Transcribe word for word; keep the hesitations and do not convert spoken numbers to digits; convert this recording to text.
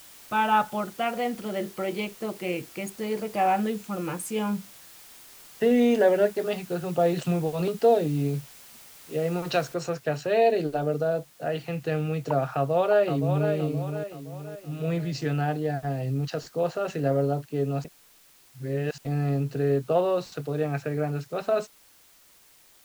para aportar dentro del proyecto que, que estoy recabando información. Sí, la verdad que México es un país muy bonito y, y hay muchas cosas que hacer y la verdad hay gente muy trabajadora y muy, muy visionaria en muchas cosas y la verdad que no sé, ves, entre todos se podrían hacer grandes cosas.